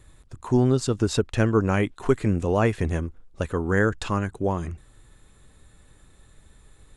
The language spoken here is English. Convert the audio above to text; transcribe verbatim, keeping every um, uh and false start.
The coolness of the September night quickened the life in him like a rare tonic wine.